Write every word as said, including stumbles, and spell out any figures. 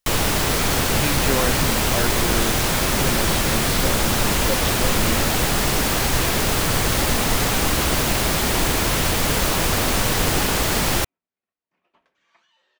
He joined Arthur and